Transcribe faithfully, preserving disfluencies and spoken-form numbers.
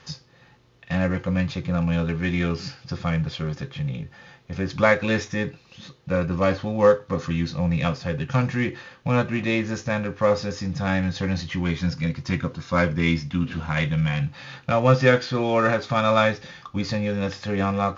and I recommend checking out my other videos to find the service that you need. If it's blacklisted, the device will work, but for use only outside the country. One or three days is standard processing time. In certain situations, it can take up to five days due to high demand. Now, once the actual order has finalized, we send you the necessary unlock